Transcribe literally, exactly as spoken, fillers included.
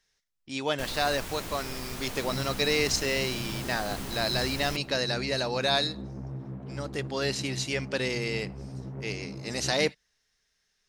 Y bueno, ya después con, viste, cuando uno crece y nada, la, la dinámica de la vida laboral, no te podés ir siempre eh, en esa época